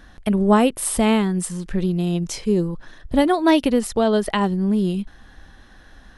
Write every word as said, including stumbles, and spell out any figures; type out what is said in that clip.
And White Sands is a pretty name too, but I don't like it as well as Avonlea.